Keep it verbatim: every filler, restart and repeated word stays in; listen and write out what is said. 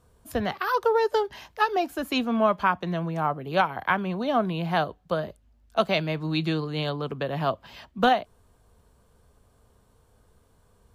and the algorithm, that makes us even more popping than we already are. I mean, we don't need help, but okay, maybe we do need a little bit of help. But